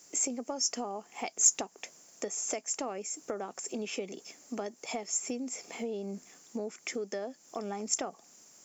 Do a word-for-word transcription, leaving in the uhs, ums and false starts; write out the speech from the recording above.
Singapore store had stocked the sex toys products initially, but have since been moved to the online store.